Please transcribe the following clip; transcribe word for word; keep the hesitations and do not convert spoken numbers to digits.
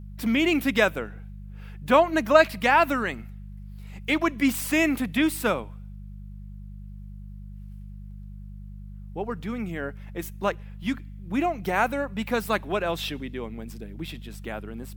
to meeting together. Don't neglect gathering. It would be sin to do so. What we're doing here is like, you. we don't gather because like, what else should we do on Wednesday? We should just gather in this